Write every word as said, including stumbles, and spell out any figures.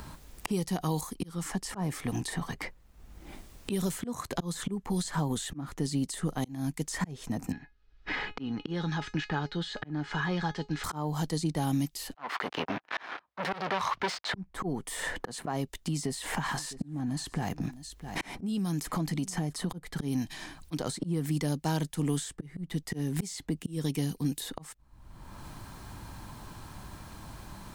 kehrte auch ihre Verzweiflung zurück. Ihre Flucht aus Lupos Haus machte sie zu einer Gezeichneten. Den ehrenhaften Status einer verheirateten Frau hatte sie damit aufgegeben und würde doch bis zum Tod das Weib dieses verhassten Mannes bleiben. Niemand konnte die Zeit zurückdrehen und aus ihr wieder Bartolos behütete, wissbegierige und oft